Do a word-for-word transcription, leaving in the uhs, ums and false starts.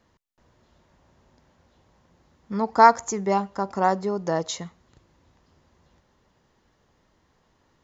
ну как тебя как радио дача